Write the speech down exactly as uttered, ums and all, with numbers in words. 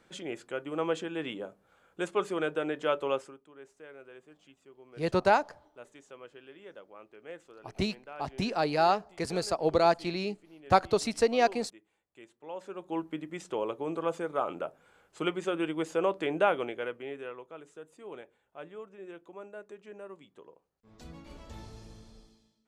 cinesca di una macelleria. L'esplosione ha danneggiato la struttura esterna dell'esercizio commerciale. Je to tak? La stessa macelleria, da quanto emerso dalle indagini. A ty a ja, keď sme sa obrátili, tak to síce nejakým che esplosero colpi di pistola contro la serranda. Sull'episodio di questa notte indagano i carabinieri della locale stazione agli ordini del comandante Gennaro Vitolo.